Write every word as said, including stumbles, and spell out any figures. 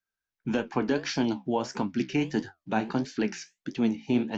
The production was complicated by conflicts between him and